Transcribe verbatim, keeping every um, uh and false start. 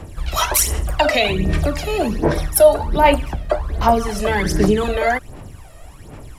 What? Okay, okay. So, like, how's his nerves? Because you know nerves?